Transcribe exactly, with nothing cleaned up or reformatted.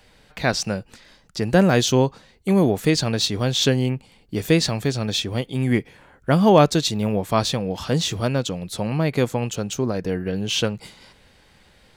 podcast 呢？简单来说，因为我非常的喜欢声音，也非常非常的喜欢音乐。然后啊，这几年我发现我很喜欢那种从麦克风传出来的人声。